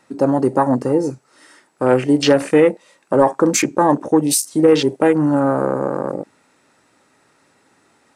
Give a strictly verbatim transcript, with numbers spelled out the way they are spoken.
notamment des parenthèses. Euh, je l'ai déjà fait. Alors comme je suis pas un pro du stylet, j'ai pas une... Euh...